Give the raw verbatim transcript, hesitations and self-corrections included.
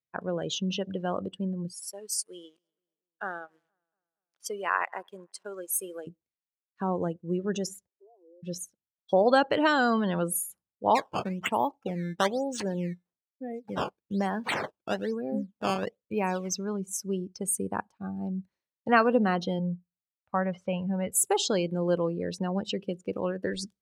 that relationship developed between them was so sweet. Um, so yeah, I, I can totally see like how like we were just just holed up at home, and it was walk and chalk and bubbles and right. you know, meth everywhere. But yeah, it was really sweet to see that time. And I would imagine part of staying home, especially in the little years. Now, once your kids get older, there's